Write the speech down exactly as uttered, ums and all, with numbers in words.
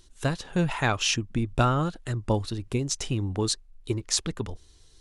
That her house should be barred and bolted against him was inexplicable.